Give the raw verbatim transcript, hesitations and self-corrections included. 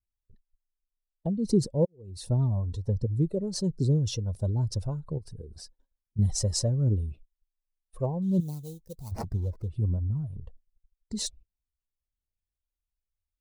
And it is always found that a vigorous exertion of the latter faculties necessarily, from the narrow capacity of the human mind,